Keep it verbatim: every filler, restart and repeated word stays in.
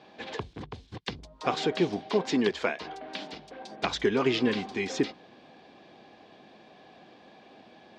Par ce que vous continuez de faire. Parce que l'originalité, c'est